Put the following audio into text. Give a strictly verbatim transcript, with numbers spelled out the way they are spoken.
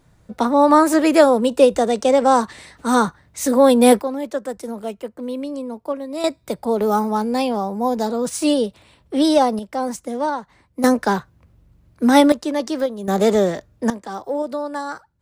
パフォーマンスビデオを見ていただければ、ああ、すごいね、この人たちの楽曲耳に残るねってコールいちいちきゅうは思うだろうし、We Are に関しては、なんか、前向きな気分になれる、なんか王道な